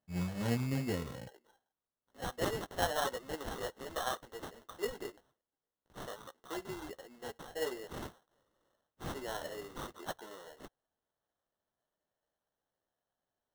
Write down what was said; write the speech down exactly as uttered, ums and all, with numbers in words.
around the world. Now, that is not out of many that in the opposition included some pretty notorious C I A experience.